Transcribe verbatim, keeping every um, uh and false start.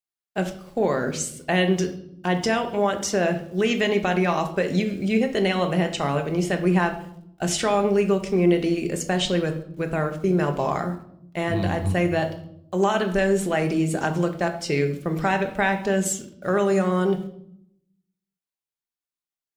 Of course. And I don't want to leave anybody off, but you, you hit the nail on the head, Charlie, when you said we have a strong legal community, especially with, with our female bar. And mm-hmm. I'd say that a lot of those ladies I've looked up to from private practice early on